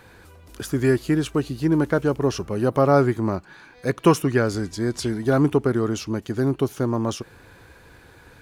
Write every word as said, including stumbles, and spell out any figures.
στη διαχείριση που έχει γίνει με κάποια πρόσωπα. Για παράδειγμα, εκτός του Γιαζίτζη, έτσι, για να μην το περιορίσουμε και δεν είναι το θέμα μας.